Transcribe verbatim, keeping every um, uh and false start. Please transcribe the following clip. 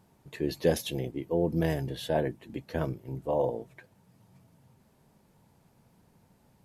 To his destiny, the old man decided to become involved.